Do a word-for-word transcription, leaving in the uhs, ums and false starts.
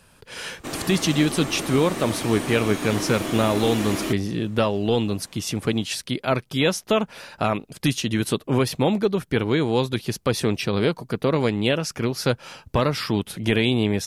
В тысяча девятьсот четвёртом свой первый концерт на лондонской, дал Лондонский симфонический оркестр. А в тысяча девятьсот восьмом году впервые в воздухе спасен человек, у которого не раскрылся парашют. Героинями